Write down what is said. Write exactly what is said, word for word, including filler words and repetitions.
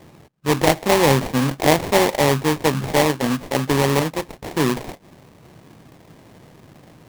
The declaration also urges observance of the Olympic truce